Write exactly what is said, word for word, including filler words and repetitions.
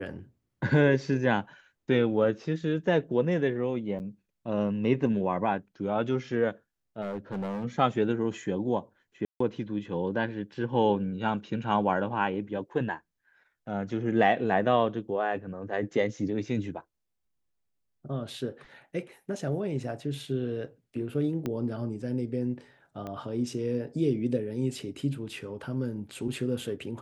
人。是这样。对，我其实在国内的时候也，呃，没怎么玩儿吧，主要就是，呃，可能上学的时候学过，学过踢足球，但是之后你像平常玩儿的话也比较困难，呃，就是来来到这国外可能才捡起这个兴趣吧。嗯，是。哎，那想问一下，就是比如说英国，然后你在那边呃和一些业余的人一起踢足球，他们足球的水平